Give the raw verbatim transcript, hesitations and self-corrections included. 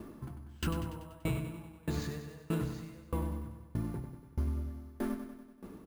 Solo